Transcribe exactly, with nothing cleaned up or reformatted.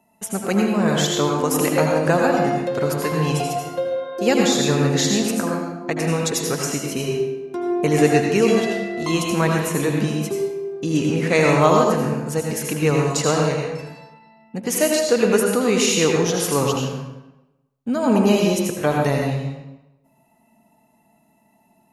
Но понимаю, что после Анны Гавальды «Просто вместе», Яна Шилёна-Вишневского «Одиночество в сети», Элизабет Гилберт «Есть, молиться, любить» и Михаила Володина «Записки белого человека» написать что-либо стоящее уже сложно. Но у меня есть оправдание.